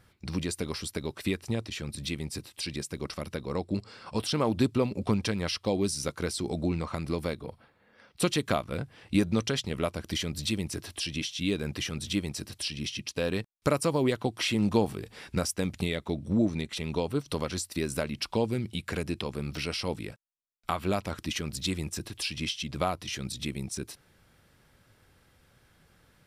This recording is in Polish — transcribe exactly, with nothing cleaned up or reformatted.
dwudziestego szóstego kwietnia tysiąc dziewięćset trzydziestego czwartego roku otrzymał dyplom ukończenia szkoły z zakresu ogólnohandlowego. Co ciekawe, jednocześnie w latach tysiąc dziewięćset trzydziesty pierwszy do tysiąc dziewięćset trzydziestego czwartego pracował jako księgowy, następnie jako główny księgowy w Towarzystwie Zaliczkowym i Kredytowym w Rzeszowie, a w latach tysiąc dziewięćset trzydziestego drugiego do tysiąc dziewięćset